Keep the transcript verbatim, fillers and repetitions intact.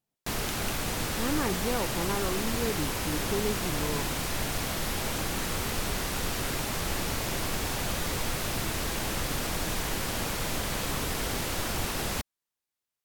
Ghana jẹ́ ọ̀kan lára orílẹ̀-èdè tí ó kéré jùlọ.